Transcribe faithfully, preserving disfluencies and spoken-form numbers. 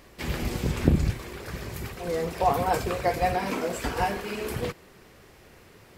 Ayan po ang ating kaganahan sa ating